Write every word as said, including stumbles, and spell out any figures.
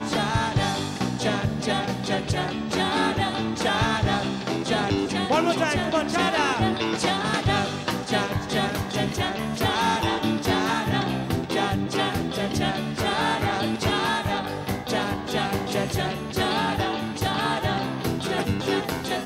One more time, come on, cha-da.